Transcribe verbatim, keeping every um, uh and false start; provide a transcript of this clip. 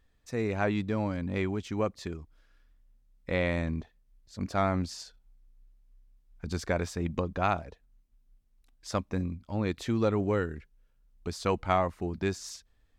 Hey, how you doing? Hey, what you up to? And sometimes I just got to say, but God. Something, only a two-letter word, but so powerful. This